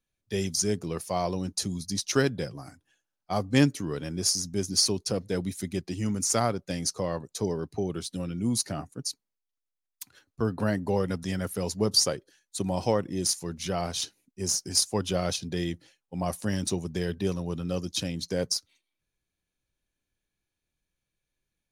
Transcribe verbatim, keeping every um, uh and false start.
Dave Ziegler following Tuesday's trade deadline. I've been through it, and this is business so tough that we forget the human side of things, Carver told reporters during the news conference, per Grant Gordon of the N F L's website. So my heart is for Josh, is, is for Josh and Dave, or my friends over there dealing with another change that's